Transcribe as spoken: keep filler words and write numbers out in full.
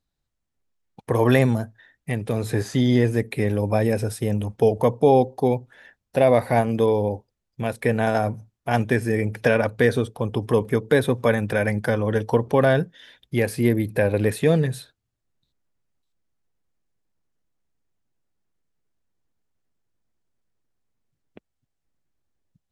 problema. Entonces sí es de que lo vayas haciendo poco a poco, trabajando más que nada antes de entrar a pesos con tu propio peso para entrar en calor el corporal y así evitar lesiones.